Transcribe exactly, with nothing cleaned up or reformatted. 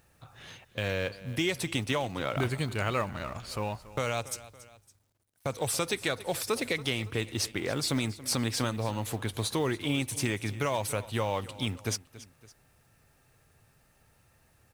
Eh, det tycker inte jag om att göra. Det tycker inte jag heller om att göra. Så. För att, för att ofta tycker jag att ofta tycker jag gameplay i spel som, in, som liksom ändå har någon fokus på story är inte tillräckligt bra för att jag inte